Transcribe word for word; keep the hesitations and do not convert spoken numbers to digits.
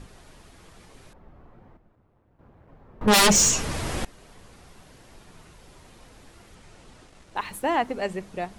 ماشي. أحسها هتبقى زفرة.